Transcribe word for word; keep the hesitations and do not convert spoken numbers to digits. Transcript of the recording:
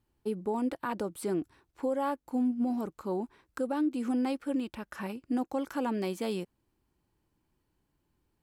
Bond आदबजों फोड़ा कुम्भ महरखौ गोबां दिहुननायफोरनि थाखाय नकल खालामनाय जायो।